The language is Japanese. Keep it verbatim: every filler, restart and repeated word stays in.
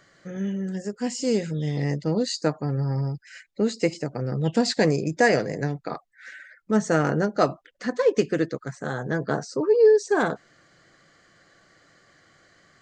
うーん、難しいよね。どうしたかな。どうしてきたかな。まあ確かにいたよね、なんか。まあさ、なんか叩いてくるとかさ、なんかそういうさ、